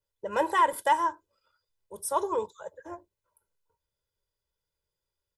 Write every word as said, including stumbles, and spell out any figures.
لما انت عرفتها واتصدمت وقتها.